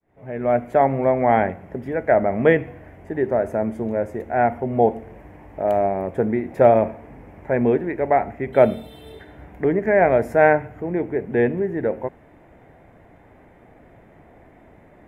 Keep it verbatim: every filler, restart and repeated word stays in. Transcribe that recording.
hay loa trong, loa ngoài, thậm chí là cả bảng main. Chiếc điện thoại Samsung Galaxy A không một à, chuẩn bị chờ thay mới cho các bạn khi cần. Đối với những khách hàng ở xa không điều kiện đến với di động có